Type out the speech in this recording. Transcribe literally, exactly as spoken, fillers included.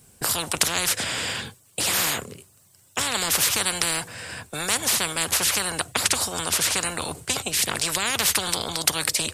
groot bedrijf. Ja, allemaal verschillende mensen met verschillende achtergronden, verschillende opinies. Nou, die waarden stonden onder druk die